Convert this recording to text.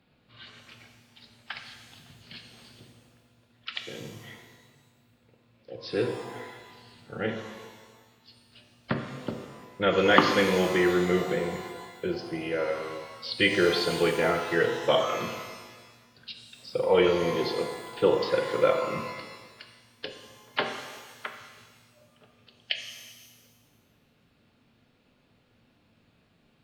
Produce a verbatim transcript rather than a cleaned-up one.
Okay. That's it. All right. Now the next thing we'll be removing is the uh, speaker assembly down here at the bottom. So all you'll need is a Phillips head for that one.